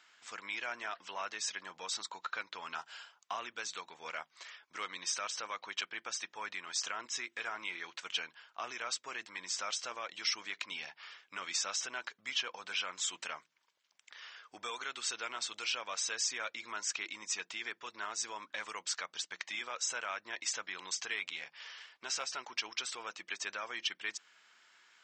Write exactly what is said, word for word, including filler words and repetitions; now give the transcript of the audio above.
formiranja vlade Srednjobosanskog kantona, ali bez dogovora. Broj ministarstava koji će pripasti pojedinoj stranci ranije je utvrđen, ali raspored ministarstava još uvijek nije. Novi sastanak bit će održan sutra. U Beogradu se danas održava sesija Igmanske inicijative pod nazivom Europska perspektiva, saradnja i stabilnost regije. Na sastanku će učestvovati predsjedavajući predsjednik